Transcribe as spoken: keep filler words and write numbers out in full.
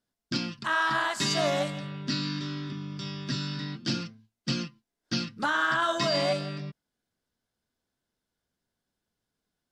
I say my way.